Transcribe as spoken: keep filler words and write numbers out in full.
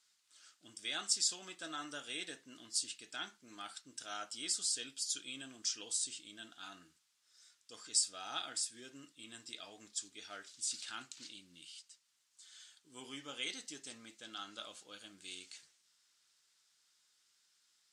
Und während sie so miteinander redeten und sich Gedanken machten, trat Jesus selbst zu ihnen und schloss sich ihnen an. Doch es war, als würden ihnen die Augen zugehalten, sie kannten ihn nicht. »Worüber redet ihr denn miteinander auf eurem Weg?«